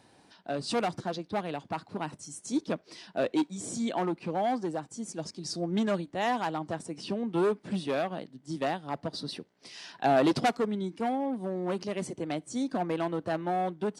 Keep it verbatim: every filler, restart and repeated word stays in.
Euh, sur leur trajectoire et leur parcours artistique. Euh, et ici, en l'occurrence, des artistes lorsqu'ils sont minoritaires à l'intersection de plusieurs et de divers rapports sociaux. Euh, les trois communicants vont éclairer ces thématiques en mêlant notamment deux